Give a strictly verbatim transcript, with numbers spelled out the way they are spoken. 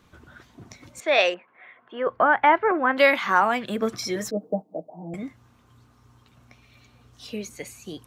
Say, do you ever wonder how I'm able to do this with just a pen? Here's the secret.